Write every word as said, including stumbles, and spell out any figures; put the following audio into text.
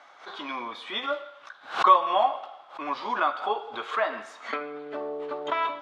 qui nous suivent comment on joue l'intro de Friends.